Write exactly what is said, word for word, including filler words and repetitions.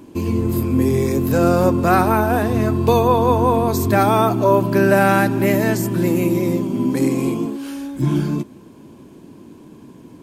Give me the Bible, star of gladness gleaming.